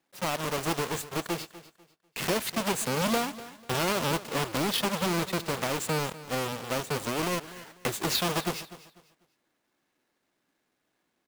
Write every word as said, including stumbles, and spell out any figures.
Farben oder so, der ist wirklich kräftiges Lila, ja, mit äh, Bildschirmchen natürlich der weißen, äh, weißen Sohle. Es ist schon wirklich